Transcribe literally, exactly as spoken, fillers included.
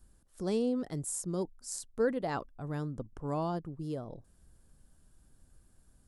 Flame and smoke spurted out around the broad wheel.